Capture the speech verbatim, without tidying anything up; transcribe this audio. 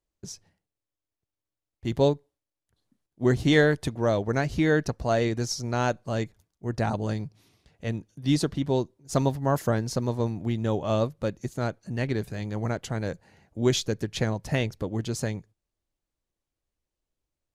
People, we're here to grow. We're not here to play. This is not like we're dabbling. And these are people, some of them are friends, some of them we know of, but it's not a negative thing. And we're not trying to wish that their channel tanks, but we're just saying